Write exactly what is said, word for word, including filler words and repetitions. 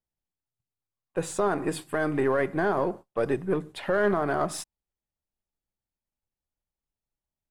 The sun is friendly right now, but it will turn on us